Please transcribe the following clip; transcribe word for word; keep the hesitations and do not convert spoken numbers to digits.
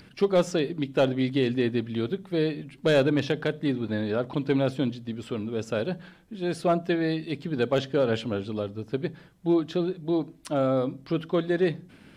Çok az miktarda bilgi elde edebiliyorduk ve bayağı da meşakkatliydi bu deneyler. Kontaminasyon ciddi bir sorundu vesaire. İşte Svante ve ekibi de başka araştırmacılar da tabii bu bu e, protokolleri